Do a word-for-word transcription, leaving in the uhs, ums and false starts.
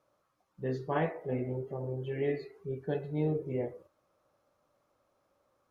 Despite bleeding from injuries, he continued the act.